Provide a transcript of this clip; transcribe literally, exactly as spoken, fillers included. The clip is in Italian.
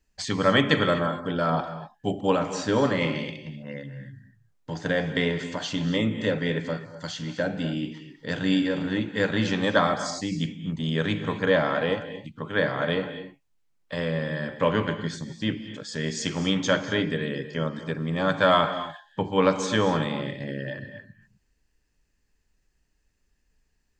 Sicuramente quella, quella popolazione eh, potrebbe facilmente avere fa- facilità di ri- ri- rigenerarsi, di, di riprocreare, di procreare eh, proprio per questo motivo. Cioè, se si comincia a credere che una determinata popolazione eh,